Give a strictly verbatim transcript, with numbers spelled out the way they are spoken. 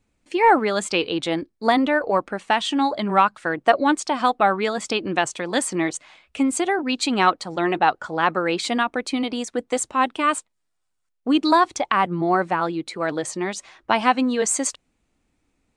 If you're a real estate agent, lender, or professional in Rockford that wants to help our real estate investor listeners, consider reaching out to learn about collaboration opportunities with this podcast. We'd love to add more value to our listeners by having you assist